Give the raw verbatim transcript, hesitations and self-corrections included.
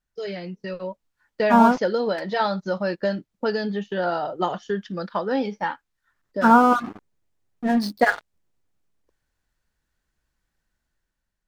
做研究，对，然后啊写论文这样子会跟会跟就是老师什么讨论一下，对，啊，原来是嗯。这样。